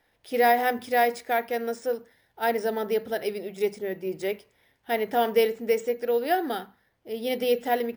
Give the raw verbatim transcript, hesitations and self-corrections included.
Kirayı hem kiraya çıkarken nasıl aynı zamanda yapılan evin ücretini ödeyecek? Hani tamam devletin destekleri oluyor ama e, yine de yeterli